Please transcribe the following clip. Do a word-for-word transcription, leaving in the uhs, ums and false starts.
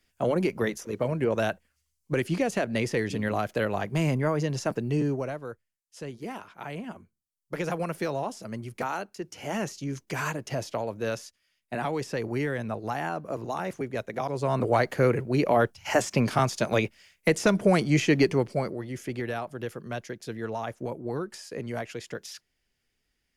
I want to get great sleep. I want to do all that. But if you guys have naysayers in your life that are like, man, you're always into something new, whatever, say, yeah, I am, because I want to feel awesome. And you've got to test. You've got to test all of this. And I always say we are in the lab of life. We've got the goggles on, the white coat, and we are testing constantly. At some point, you should get to a point where you figured out for different metrics of your life what works, and you actually start